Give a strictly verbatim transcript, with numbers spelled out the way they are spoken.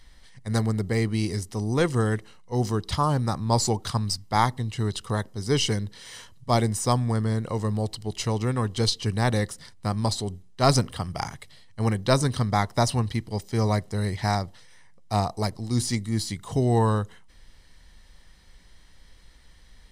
And then when the baby is delivered, over time, that muscle comes back into its correct position. But in some women over multiple children or just genetics, that muscle doesn't come back. And when it doesn't come back, that's when people feel like they have uh, like loosey-goosey core.